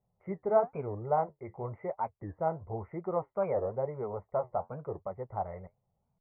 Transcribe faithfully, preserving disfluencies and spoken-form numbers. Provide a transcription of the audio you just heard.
चित्रा तिरोनलान एकोणशे आठतीसांत भौशीक रस्तो येरादारी वेवस्था स्थापन करपाचें थारायलें.